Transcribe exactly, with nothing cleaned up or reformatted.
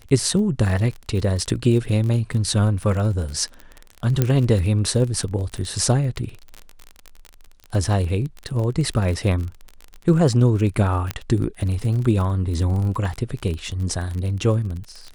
is so directed as to give him a concern for others and to render him serviceable to society. As I hate or despise him who has no regard to anything beyond his own gratifications and enjoyments.